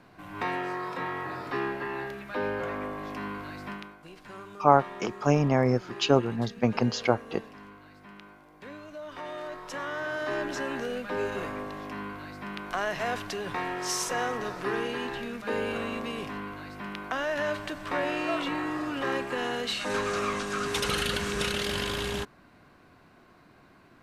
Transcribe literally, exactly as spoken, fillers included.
Park, a playing area for children, has been constructed. I have to celebrate you, baby. I have to praise you like I should.